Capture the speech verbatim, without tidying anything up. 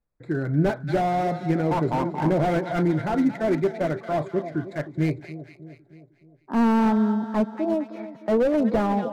you're a nut job, you know, because I know how to, I mean, how do you try to get that across? What's your technique? Um, I think I really don't